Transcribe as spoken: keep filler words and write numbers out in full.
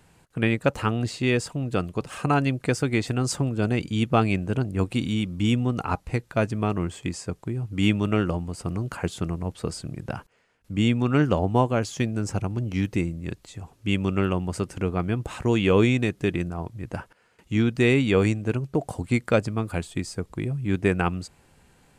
그러니까 당시의 성전, 곧 하나님께서 계시는 성전의 이방인들은 여기 이 미문 앞에까지만 올 수 있었고요. 미문을 넘어서는 갈 수는 없었습니다. 미문을 넘어갈 수 있는 사람은 유대인이었죠. 미문을 넘어서 들어가면 바로 여인의 뜰이 나옵니다. 유대의 여인들은 또 거기까지만 갈 수 있었고요. 유대 남